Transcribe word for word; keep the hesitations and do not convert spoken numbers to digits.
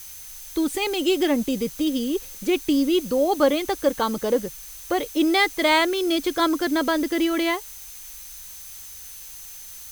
तुसें मिगी गरंटी दित्ती ही जे टीवी दो ब'रें तक्कर कम्म करग पर इ'न्नै त्रै म्हीनें च कम्म करना बंद करी ओड़ेआ ऐ!